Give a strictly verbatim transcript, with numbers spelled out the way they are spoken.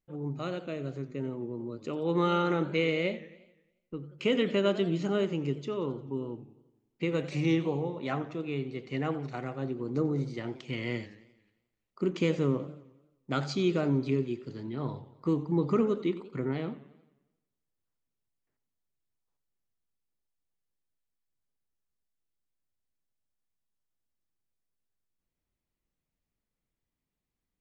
혹은 바닷가에 갔을 때는 뭐, 뭐 조그마한 배에 걔들 배가 좀 이상하게 생겼죠. 뭐 배가 길고 양쪽에 이제 대나무 달아가지고 넘어지지 않게 그렇게 해서 낚시 간 지역이 있거든요. 그 뭐 그런 것도 있고 그러나요?